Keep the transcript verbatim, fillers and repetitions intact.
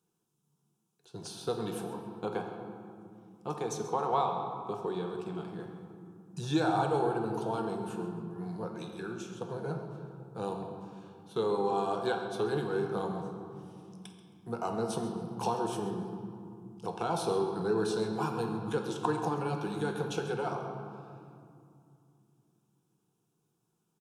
Since seventy-four. Okay. Okay, so quite a while before you ever came out here. Yeah, I'd already been climbing for, what, eight years or something like that? Um, so, uh, yeah, so anyway, um, I met some climbers from El Paso, and they were saying, wow, man, we got this great climbing out there. You got to come check it out.